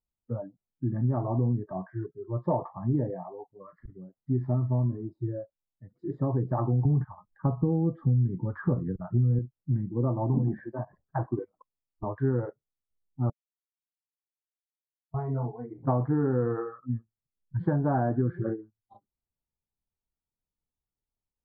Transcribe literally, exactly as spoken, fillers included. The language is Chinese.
的廉价劳动力导致，比如说造船业呀，包括这个第三方的一些消费加工工厂，它都从美国撤离了，因为美国的劳动力实在太贵了，导致呃，导致嗯，现在就是